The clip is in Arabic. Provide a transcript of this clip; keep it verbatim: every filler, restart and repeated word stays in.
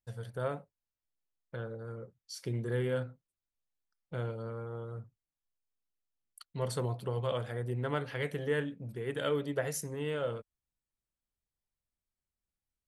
سافرتها. آه، اسكندرية. آه، مرسى مطروح بقى والحاجات دي، انما الحاجات اللي هي البعيدة قوي دي بحس ان هي